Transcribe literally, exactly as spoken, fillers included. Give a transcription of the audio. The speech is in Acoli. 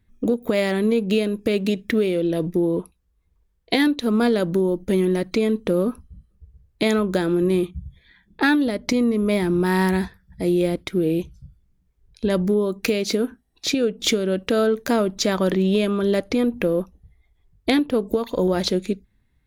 gukwero ni gin pe gitweyo labor. Ento ma labor openyo latin to, en ogamo ni, an latinni me amara aye atweye. Labor okeco ci ocodo tol ka ocako ryemo latin to, ento gwok owaco ki